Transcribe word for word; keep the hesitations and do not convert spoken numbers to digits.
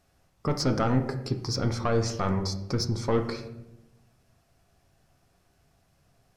Gott sei Dank gibt es ein freies Land, dessen Volk